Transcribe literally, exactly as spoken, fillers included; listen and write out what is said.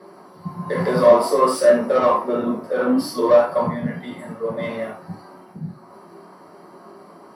It is also a center of the Lutheran Slovak community in Romania.